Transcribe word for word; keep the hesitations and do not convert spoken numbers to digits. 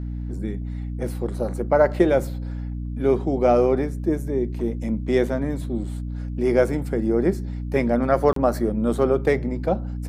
es de esforzarse para que las, los jugadores desde que empiezan en sus ligas inferiores tengan una formación no solo técnica,